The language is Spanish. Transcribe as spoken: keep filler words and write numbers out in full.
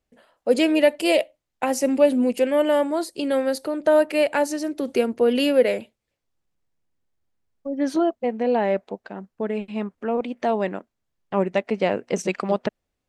Oye, mira que hace pues mucho no hablamos y no me has contado qué haces en tu tiempo libre. Pues eso depende de la época. Por ejemplo, ahorita, bueno, ahorita que ya estoy como